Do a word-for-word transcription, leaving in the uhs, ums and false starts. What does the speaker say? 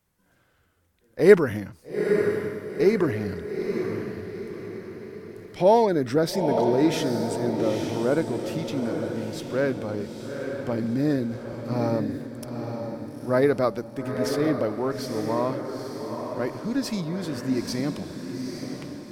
Abraham. Abraham. Abraham. Paul, in addressing the Galatians and the heretical teaching that was being spread by, by men, um, uh, right, about that they could be saved by works of the law, right? Who does he use as the example?